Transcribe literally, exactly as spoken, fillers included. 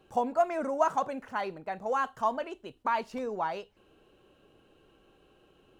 ผมก็ไม่รู้ว่าเขาเป็นใครเหมือนกันเพราะว่าเขาไม่ได้ติดป้ายชื่อไว้